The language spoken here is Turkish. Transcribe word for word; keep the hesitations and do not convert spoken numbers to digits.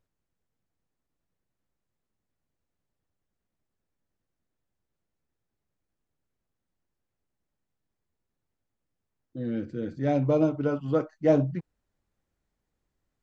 Evet, evet. Yani bana biraz uzak. Yani